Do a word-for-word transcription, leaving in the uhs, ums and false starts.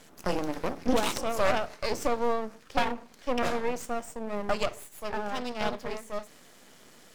Oh, you remember? Yes. So, so, uh, so we'll came, came out of recess and then... Oh, yes. So we're uh, coming out of recess.